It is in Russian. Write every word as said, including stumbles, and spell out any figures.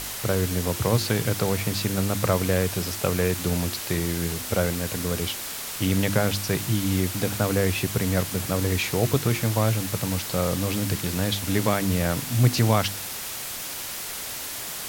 Правильные вопросы, это очень сильно направляет и заставляет думать, ты правильно это говоришь. И мне кажется, и вдохновляющий пример, вдохновляющий опыт очень важен, потому что нужны такие, знаешь, вливания, мотивашки.